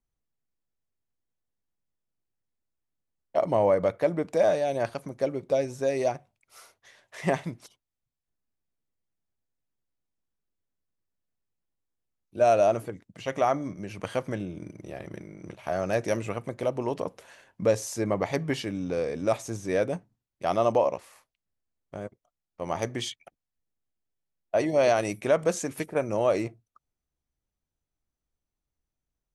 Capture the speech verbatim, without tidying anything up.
لا، ما هو يبقى الكلب بتاعي، يعني اخاف من الكلب بتاعي ازاي يعني؟ يعني لا لا، انا في ال- بشكل عام مش بخاف من ال- يعني من من الحيوانات، يعني مش بخاف من الكلاب والقطط. بس ما بحبش ال- اللحس الزياده. يعني انا بقرف، فاهم؟ فما احبش. ايوه، يعني الكلاب، بس الفكره ان هو ايه.